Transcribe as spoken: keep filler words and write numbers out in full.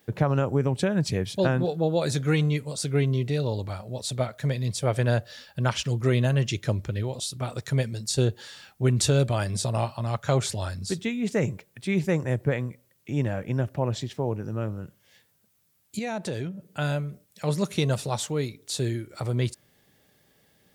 for coming up with alternatives. Well, and, well, what is a green new? What's the Green New Deal all about? What's about committing into having a, a national green energy company? What's about the commitment to wind turbines on our on our coastlines? But do you think? Do you think they're putting you know enough policies forward at the moment? Yeah, I do. Um, I was lucky enough last week to have a meeting